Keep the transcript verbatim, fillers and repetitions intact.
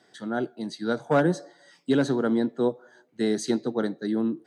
en Ciudad Juárez y el aseguramiento de ciento cuarenta y un